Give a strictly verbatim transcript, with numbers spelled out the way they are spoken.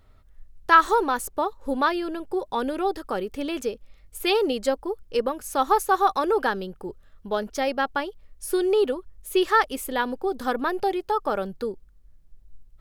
Tahmasp, ହୁମାୟୁନଙ୍କୁ ଅନୁରୋଧ କରିଥିଲେ ଯେ, ସେ ନିଜକୁ ଏବଂ ଶହ ଶହ ଅନୁଗାମୀଙ୍କୁ ବଞ୍ଚାଇବା ପାଇଁ ସୁନ୍ନିରୁ ଶିହା ଇସଲାମକୁ ଧର୍ମାନ୍ତରିତ କରନ୍ତୁ ।